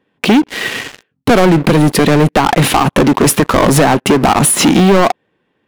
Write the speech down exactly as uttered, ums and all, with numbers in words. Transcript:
però l'imprenditorialità è fatta di queste cose, alti e bassi. Io